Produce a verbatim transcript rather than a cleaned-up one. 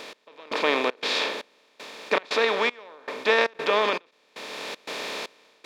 of unclean lips. Can I say we are dead, dumb, and